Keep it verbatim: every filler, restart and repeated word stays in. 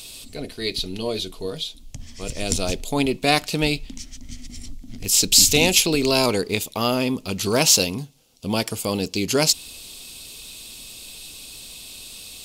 going to create some noise, of course, but as I point it back to me, it's substantially louder if I'm addressing the microphone at the address.